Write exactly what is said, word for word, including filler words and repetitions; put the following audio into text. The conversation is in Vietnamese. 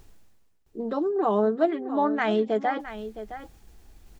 Đúng rồi, với lại môn này thì ta